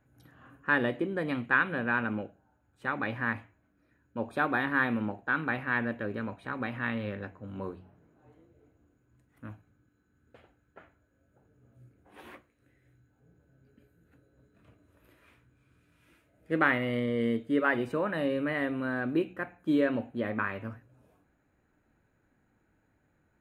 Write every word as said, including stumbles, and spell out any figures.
hai lẻ chín ta nhân tám là ra là một sáu bảy hai. một sáu bảy hai mà một tám bảy hai ta trừ cho một sáu bảy hai này là cùng mười. Cái bài này chia ba chữ số này mấy em biết cách chia một vài bài thôi.